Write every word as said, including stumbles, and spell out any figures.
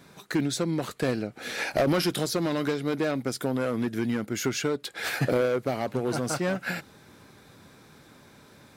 que nous sommes mortels. Alors moi, je transforme en langage moderne parce qu'on est, on est devenu un peu chochotte euh, par rapport aux anciens.